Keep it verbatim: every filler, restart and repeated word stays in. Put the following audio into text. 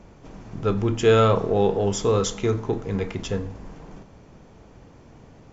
the butcher was also a skilled cook in the kitchen